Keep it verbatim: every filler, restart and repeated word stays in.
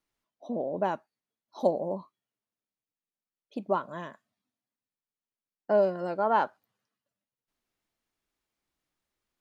โอ้โฮ แบบ โอ้โฮ ผิดหวังอะ เออ แล้วก็แบบ